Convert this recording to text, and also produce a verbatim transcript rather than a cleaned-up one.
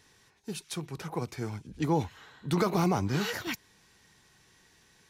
전 못할 것 같아요. 이거 눈 감고 하면 안 돼요?